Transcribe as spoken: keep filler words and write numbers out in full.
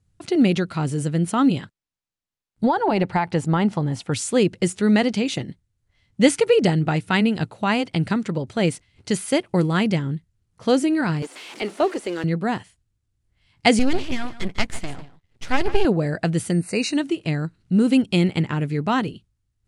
often major causes of insomnia. One way to practice mindfulness for sleep is through meditation. This can be done by finding a quiet and comfortable place to sit or lie down, closing your eyes, and focusing on your breath. As you inhale and exhale, try to be aware of the sensation of the air moving in and out of your body.